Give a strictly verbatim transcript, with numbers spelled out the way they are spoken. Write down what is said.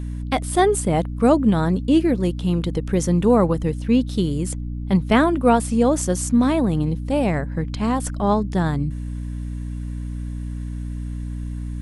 At sunset, Grognon eagerly came to the prison door with her three keys and found Graciosa smiling and fair, her task all done.